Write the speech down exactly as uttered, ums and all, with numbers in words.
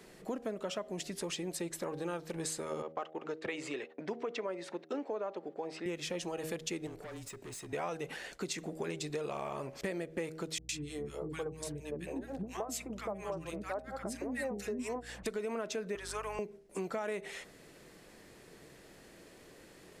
Scurt, pentru că, așa cum știți, o ședință extraordinară trebuie să parcurgă trei zile. După ce mai discut încă o dată cu consilierii, și aici mă refer cei din coaliție P S D-ALDE, cât și cu colegii de la P M P, cât și colegul nostru independent, mă asigur că avem majoritatea ca să nu ne întâlnim, să cădem în acel derizoriu în, în care